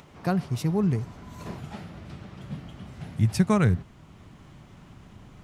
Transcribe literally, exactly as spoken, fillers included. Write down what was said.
কাল হেসে বললে, ইচ্ছে করে